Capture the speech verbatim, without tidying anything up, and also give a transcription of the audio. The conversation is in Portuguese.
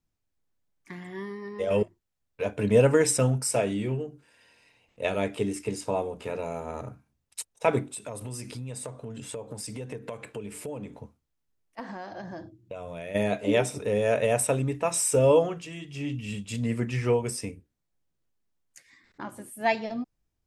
É o- Ah, a primeira versão que saiu era aqueles que eles falavam que era. Sabe, as musiquinhas só, com- só conseguia ter toque polifônico? aham, aham. Então, é, é essa, é, é essa limitação de, de, de, de nível de jogo, assim. Nossa, esses aí eu não.